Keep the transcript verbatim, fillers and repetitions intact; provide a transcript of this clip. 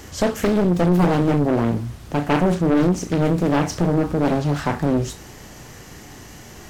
Soc fill d'un temps de l'any ambulant, de carros roïns i ben tirats per una poderosa Haka Just.